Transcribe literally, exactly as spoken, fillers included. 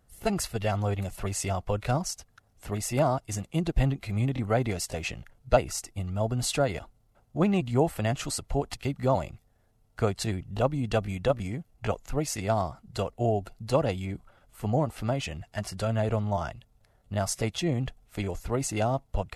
Thanks for downloading a three C R podcast. three C R is an independent community radio station based in Melbourne, Australia. We need your financial support to keep going. Go to w w w dot three c r dot org dot a u for more information and to donate online. Now stay tuned for your three C R podcast.